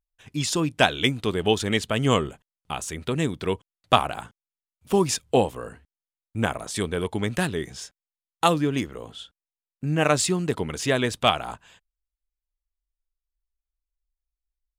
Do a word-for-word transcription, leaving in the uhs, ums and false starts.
Y soy talento de voz en español, acento neutro, para Voice Over, narración de documentales, audiolibros, narración de comerciales para